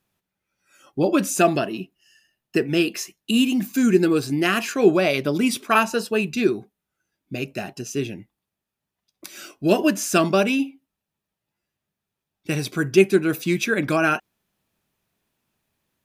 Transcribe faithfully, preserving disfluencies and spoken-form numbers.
What would somebody that makes eating food in the most natural way, the least processed way, do? Make that decision. What would somebody that has predicted their future and gone out